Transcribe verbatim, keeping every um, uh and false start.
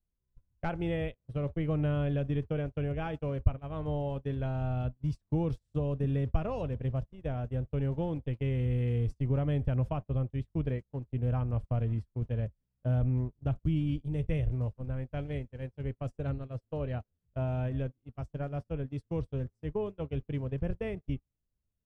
Carmine, sono qui con il direttore Antonio Gaito e parlavamo del discorso delle parole prepartita di Antonio Conte, che sicuramente hanno fatto tanto discutere e continueranno a fare discutere um, da qui in eterno, fondamentalmente. Penso che passeranno alla storia uh, il, passerà alla storia il discorso del secondo che è il primo dei perdenti.